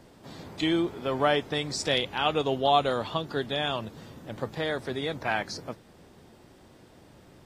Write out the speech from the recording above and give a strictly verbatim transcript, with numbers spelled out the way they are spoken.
Do the right thing, stay out of the water, hunker down, and prepare for the impacts of